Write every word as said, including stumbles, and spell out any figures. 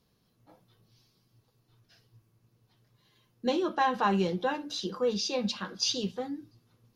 没有办法远端体会现场气氛